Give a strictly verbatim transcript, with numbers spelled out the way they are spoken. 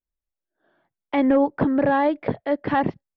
Enw Cymraeg y cartref